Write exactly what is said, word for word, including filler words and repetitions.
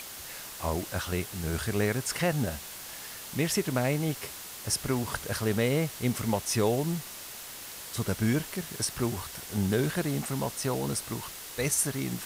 auch ein bisschen näher lernen zu kennen. Wir sind der Meinung, es braucht ein bisschen mehr Information zu den Bürgern, es braucht nähere Informationen, es braucht bessere Informationen.